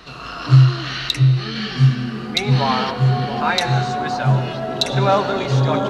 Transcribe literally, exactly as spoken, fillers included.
Meanwhile, high in the Swiss Alps, two elderly Scotch